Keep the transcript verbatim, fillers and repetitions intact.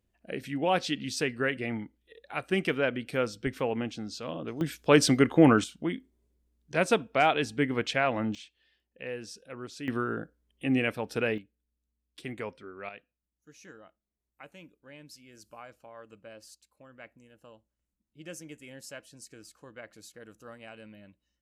If you watch it, you say great game. I think of that because Big Fella mentions, oh, that we've played some good corners. We That's about as big of a challenge as a receiver in the N F L today can go through, right? For sure. I think Ramsey is by far the best cornerback in the N F L. He doesn't get the interceptions because quarterbacks are scared of throwing at him, and